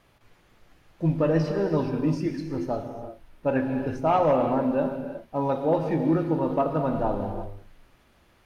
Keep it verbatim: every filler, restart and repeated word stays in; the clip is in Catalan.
Comparèixer en el judici expressat, per a contestar a la demanda en la qual figura com a part demandada.